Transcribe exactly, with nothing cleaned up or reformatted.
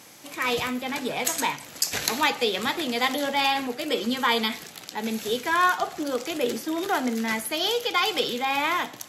cái khay ăn cho nó dễ các bạn. Ở ngoài tiệm thì người ta đưa ra một cái bị như vậy nè, là mình chỉ có úp ngược cái bị xuống rồi mình xé cái đáy bị ra.